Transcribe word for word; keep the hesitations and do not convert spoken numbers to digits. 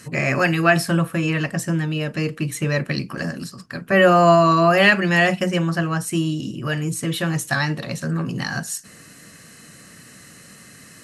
Que, bueno, igual solo fue ir a la casa de una amiga a pedir pizza y ver películas de los Oscar. Pero era la primera vez que hacíamos algo así. Y bueno, Inception estaba entre esas nominadas.